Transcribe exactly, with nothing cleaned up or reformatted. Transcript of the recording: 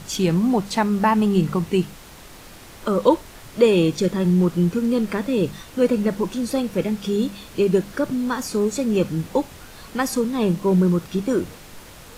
chiếm một trăm ba mươi nghìn công ty. Ở Úc, để trở thành một thương nhân cá thể, người thành lập hộ kinh doanh phải đăng ký để được cấp mã số doanh nghiệp Úc. Mã số này gồm mười một ký tự.